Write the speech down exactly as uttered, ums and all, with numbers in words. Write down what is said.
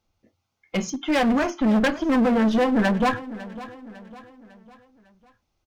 est située à l'ouest du bâtiment voyageurs de la gare.